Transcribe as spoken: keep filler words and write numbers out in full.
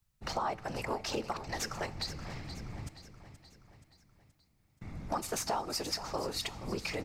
applied when the OK button is clicked. Once the Style Wizard is closed, we could